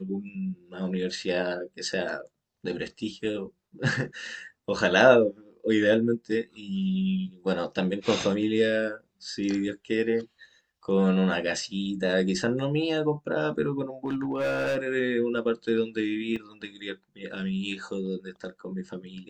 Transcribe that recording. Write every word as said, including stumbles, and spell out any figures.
alguna universidad que sea de prestigio, ojalá, o idealmente, y bueno, también con familia, si Dios quiere, con una casita, quizás no mía comprada, pero con un buen lugar, eh, una parte donde vivir, donde criar mi- a mi hijo, donde estar con mi familia.